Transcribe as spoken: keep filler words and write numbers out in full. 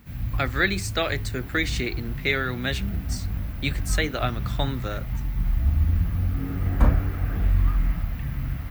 I've really started to appreciate imperial measurements. You could say that I'm a convert.